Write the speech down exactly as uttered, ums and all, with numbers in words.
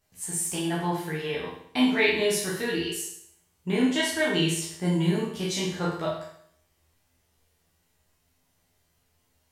sustainable for you. And great news for foodies. Noom just released the Noom Kitchen Cookbook.